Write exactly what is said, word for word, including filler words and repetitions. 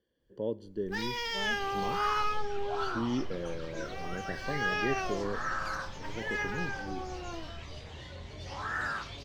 Part du demi, puis euh, on a qu'à faire un gars que je vais